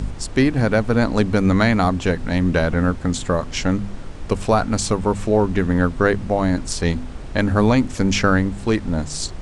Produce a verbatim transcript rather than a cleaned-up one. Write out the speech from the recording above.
Speed had evidently been the main object aimed at in her construction, the flatness of her floor giving her great buoyancy, and her length ensuring fleetness.